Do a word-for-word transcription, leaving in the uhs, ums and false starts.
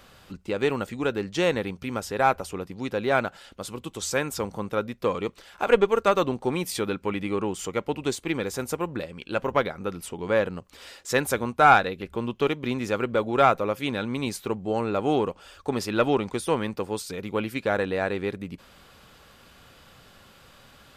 avere una figura del genere in prima serata sulla tivù italiana, ma soprattutto senza un contraddittorio, avrebbe portato ad un comizio del politico russo che ha potuto esprimere senza problemi la propaganda del suo governo. Senza contare che il conduttore Brindisi avrebbe augurato alla fine al ministro buon lavoro, come se il lavoro in questo momento fosse riqualificare le aree verdi di